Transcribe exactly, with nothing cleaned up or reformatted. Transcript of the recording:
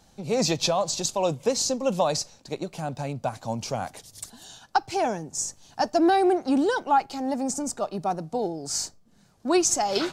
Here's your chance. Just follow this simple advice to get your campaign back on track. Appearance. At the moment, you look like Ken Livingstone's got you by the balls. We say